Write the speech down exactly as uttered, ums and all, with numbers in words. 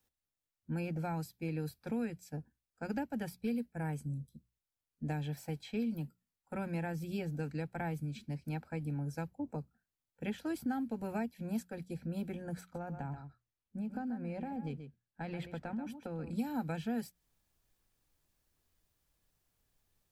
Мы едва успели устроиться, когда подоспели праздники. Даже в сочельник, кроме разъездов для праздничных необходимых закупок, пришлось нам побывать в нескольких мебельных складах. Не экономии ради, а лишь потому, что я обожаю